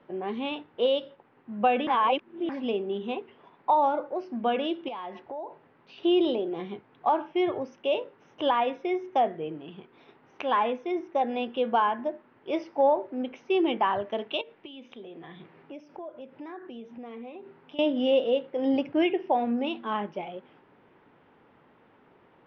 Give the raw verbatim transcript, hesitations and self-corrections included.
करना है, एक बड़ी प्याज लेनी है और उस बड़ी प्याज को छील लेना है और फिर उसके स्लाइसेस कर देने हैं। स्लाइसेस करने के बाद इसको मिक्सी में डाल करके पीस लेना है। इसको इतना पीसना है कि ये एक लिक्विड फॉर्म में आ जाए।